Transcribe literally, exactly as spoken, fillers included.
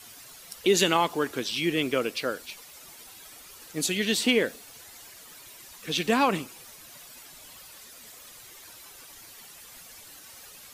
isn't awkward because you didn't go to church. And so you're just here because you're doubting.